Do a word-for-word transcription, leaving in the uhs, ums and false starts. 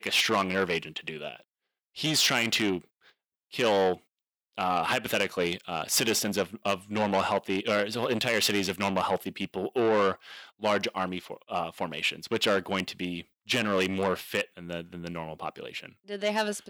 a strong nerve agent to do that. He's trying to kill, uh, hypothetically, uh, citizens of, of normal, healthy, or entire cities of normal, healthy people, or large army for, uh, formations, which are going to be generally more fit than the than the normal population. Did they have a specific